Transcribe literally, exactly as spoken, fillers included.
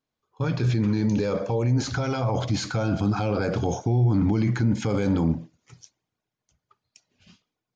Heute finden neben der Pauling-Skala auch die Skalen von Allred-Rochow und Mulliken Verwendung.